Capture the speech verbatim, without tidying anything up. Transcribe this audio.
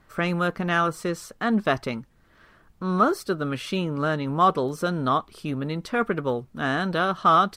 framework analysis, and vetting. Most of the machine learning models are not human interpretable and are hard